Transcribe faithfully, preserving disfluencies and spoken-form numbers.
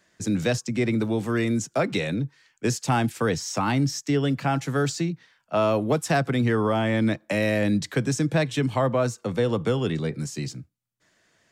is investigating the Wolverines again, this time for a sign-stealing controversy. Uh, what's happening here, Ryan? And could this impact Jim Harbaugh's availability late in the season?